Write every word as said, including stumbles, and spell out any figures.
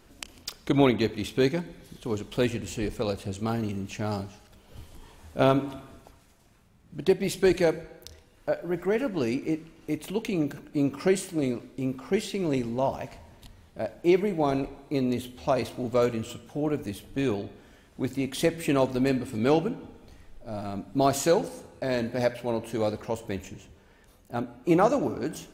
Good morning, Deputy Speaker. It's always a pleasure to see a fellow Tasmanian in charge. Um, but, Deputy Speaker, uh, regrettably, it, it's looking increasingly, increasingly like uh, everyone in this place will vote in support of this bill, with the exception of the member for Melbourne, um, myself and perhaps one or two other crossbenchers. Um, in other words,